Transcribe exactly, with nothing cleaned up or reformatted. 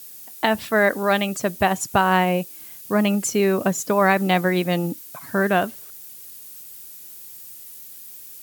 effort running to Best Buy, running to a store I've never even heard of.